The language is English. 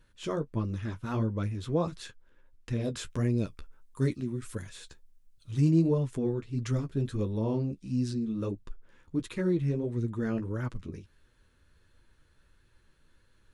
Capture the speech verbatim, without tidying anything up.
Sharp on the half hour by his watch, Tad sprang up, greatly refreshed. Leaning well forward, he dropped into a long, easy lope, which carried him over the ground rapidly.